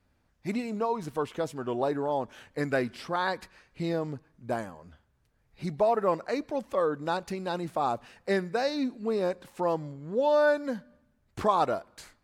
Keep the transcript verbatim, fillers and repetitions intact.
He didn't even know he was the first customer until later on, and they tracked him down. He bought it on April third, nineteen ninety-five, and they went from one product